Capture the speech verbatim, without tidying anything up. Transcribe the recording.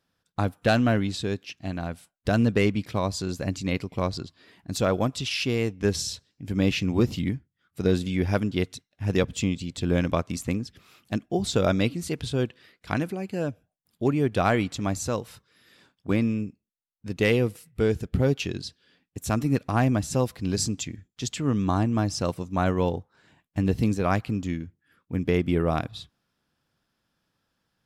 I've done my research and I've done the baby classes, the antenatal classes. And so I want to share this information with you, for those of you who haven't yet had the opportunity to learn about these things. And also, I'm making this episode kind of like a audio diary to myself. When the day of birth approaches, it's something that I myself can listen to, just to remind myself of my role and the things that I can do when baby arrives.